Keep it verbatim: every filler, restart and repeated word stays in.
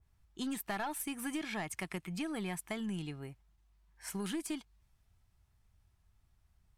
и не старался их задержать, как это делали остальные львы. Служитель